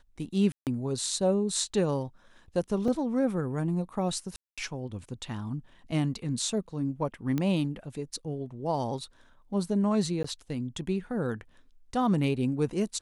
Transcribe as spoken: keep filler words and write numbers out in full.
The evening was so still that the little river running across the threshold of the town and encircling what remained of its old walls was the noisiest thing to be heard, dominating with its